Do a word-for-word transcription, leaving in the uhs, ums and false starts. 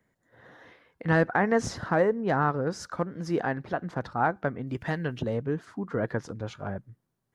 Innerhalb eines halben Jahres konnten sie einen Plattenvertrag beim Independent-Label Food Records unterschreiben.